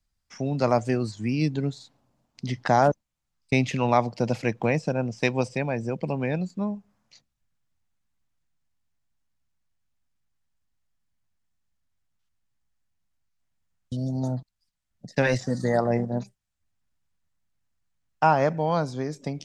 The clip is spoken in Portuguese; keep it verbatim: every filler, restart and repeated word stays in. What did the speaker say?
Funda, lavei os vidros de casa, que a gente não lava com tanta frequência, né? Não sei você, mas eu pelo menos não. Hum, Você vai receber ela aí, né? Ah, é bom, às vezes tem